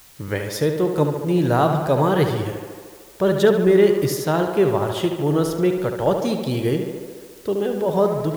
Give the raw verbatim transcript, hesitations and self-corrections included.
वैसे तो कंपनी लाभ कमा रही है, पर जब मेरे इस साल के वार्षिक बोनस में कटौती की गई तो मैं बहुत दुखी